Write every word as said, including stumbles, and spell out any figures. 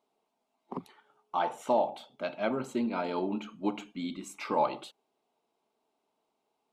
I thought that everything I owned would be destroyed.